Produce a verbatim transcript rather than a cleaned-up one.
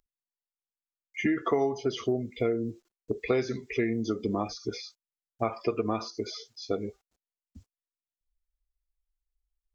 Hugh called his hometown the pleasant plains of Damascus, after Damascus, Syria.